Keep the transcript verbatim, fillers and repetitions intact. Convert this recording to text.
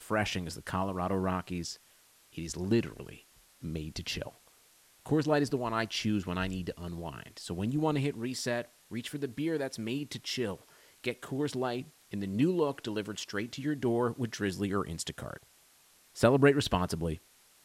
refreshing as the Colorado Rockies. It is literally made to chill. Coors Light is the one I choose when I need to unwind. So when you want to hit reset, reach for the beer that's made to chill. Get Coors Light in the new look delivered straight to your door with Drizzly or Instacart. Celebrate responsibly.